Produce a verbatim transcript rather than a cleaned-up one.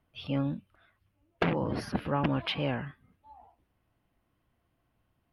Ting rose from a chair.